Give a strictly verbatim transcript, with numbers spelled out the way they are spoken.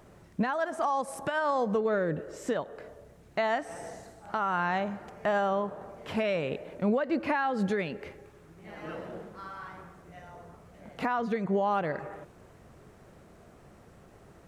Now let us all spell the word silk. S I L K. And what do cows drink? Cows drink water.